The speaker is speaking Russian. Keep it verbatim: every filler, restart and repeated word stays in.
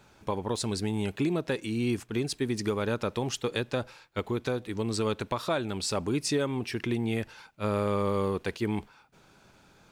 по вопросам изменения климата, и, в принципе, ведь говорят о том, что это какое-то, его называют эпохальным событием, чуть ли не э, таким